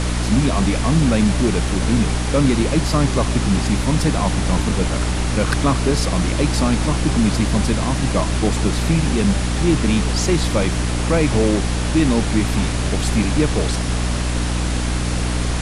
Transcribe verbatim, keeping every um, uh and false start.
nie aan die aanlyn kode voldoen nie, kan jy die Uitsaai-Klagtekommissie van Suid-Afrika verwittig. Rig klagtes aan die Uitsaai-Klagtekommissie van Suid-Afrika, posbus vier een twee drie ses vyf, Craig Hall, twee nul twee vier, of stuur e-pos